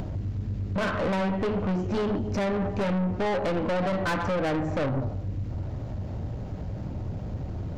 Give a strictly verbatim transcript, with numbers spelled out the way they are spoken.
Mark Lighting, Christine Chan Tiempo, and Gordon Arthur Ransom.